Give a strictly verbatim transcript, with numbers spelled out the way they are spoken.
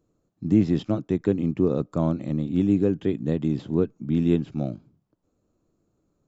This is not taken into account any illegal trade that is worth billions more